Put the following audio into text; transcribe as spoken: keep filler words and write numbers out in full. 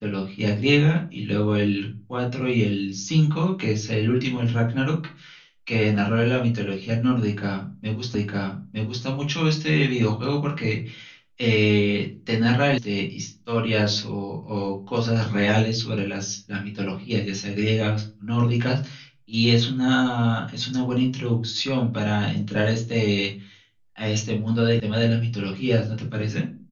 mitología griega, y luego el cuatro y el cinco, que es el último, el Ragnarok, que narra la mitología nórdica. Me gusta mucho este videojuego porque eh, te narra este, historias o, o cosas reales sobre las, las mitologías, ya sea griegas o nórdicas, y es una, es una buena introducción para entrar a este, a este mundo del tema de las mitologías, ¿no te parece?